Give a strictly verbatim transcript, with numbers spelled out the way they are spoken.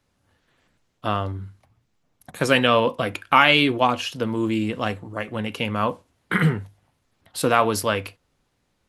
Um, because I know like I watched the movie like right when it came out. So that was like